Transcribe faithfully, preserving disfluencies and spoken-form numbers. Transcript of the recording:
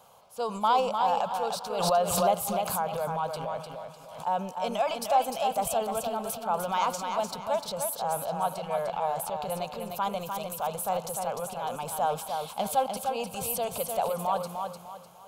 So my uh, approach to it was, let's make hardware modular. Um, in early two thousand eight, I started working on this problem. I actually went to purchase um, a modular uh, circuit, and I couldn't find anything, so I decided to start working on it myself, and started to create these circuits that were modular.